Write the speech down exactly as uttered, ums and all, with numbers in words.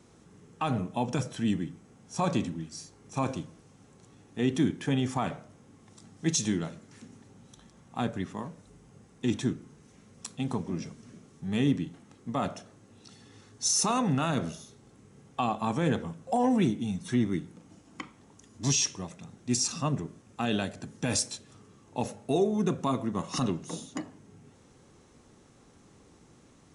Angle of the three wheel, thirty degrees, thirty. A two, twenty-five. Which do you like? I prefer A two. In conclusion, maybe, but some knives are available only in three wheel. Bushcrafter, this handle I like the best of all the Bark River handles.